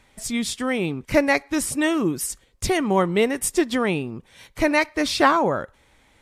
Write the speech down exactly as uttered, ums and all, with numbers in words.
You stream. Connect the snooze. ten more minutes to dream. Connect the shower.